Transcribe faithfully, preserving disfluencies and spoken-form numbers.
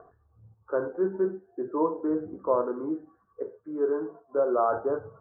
Countries with resource-based economies experience the largest